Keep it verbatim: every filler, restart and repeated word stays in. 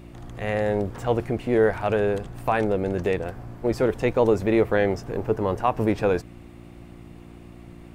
and tell the computer how to find them in the data. We sort of take all those video frames and put them on top of each other.